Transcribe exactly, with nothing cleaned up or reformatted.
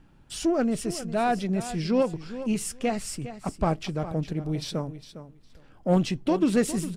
sua necessidade nesse jogo e esquece a parte da contribuição. Onde todos esses